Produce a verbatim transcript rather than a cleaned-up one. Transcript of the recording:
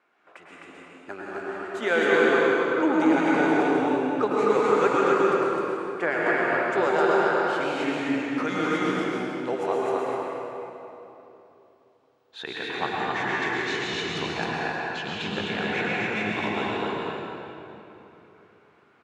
那么，既然有陆地上的沟通更适合合作，这样做的行军和御医都方便。随着矿场时就信息作战，秦军的粮食需要。